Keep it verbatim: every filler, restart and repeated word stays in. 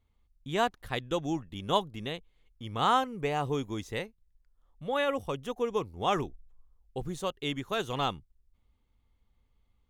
ইয়াত খাদ্যবোৰ দিনক দিনে ইমান বেয়া হৈ গৈছে, মই আৰু সহ্য কৰিব নোৱাৰো। অফিচত এই বিষয়ে জনাম।